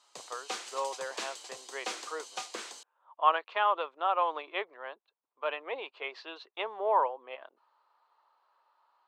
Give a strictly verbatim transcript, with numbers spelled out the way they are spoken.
though there have been great improvements, on account of not only ignorant, but in many cases immoral men.